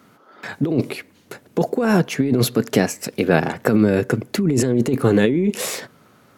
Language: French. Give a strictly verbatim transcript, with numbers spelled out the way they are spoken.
Donc, pourquoi tu es dans ce podcast ? Eh bien, comme, euh, comme tous les invités qu'on a eus,